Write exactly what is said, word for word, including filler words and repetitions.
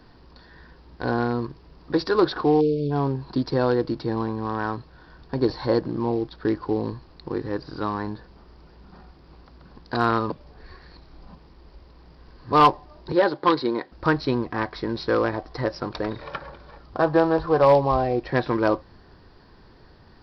Um, but he still looks cool, you know, detail, yeah, detailing around. I think his head mold's pretty cool, the way the head's designed. Um, well, he has a punching punching action, so I have to test something. I've done this with all my Transformers out.